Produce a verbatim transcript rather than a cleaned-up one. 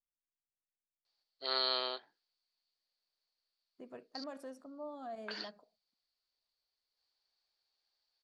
Mm, Sí, porque almuerzo es como eh, la... co-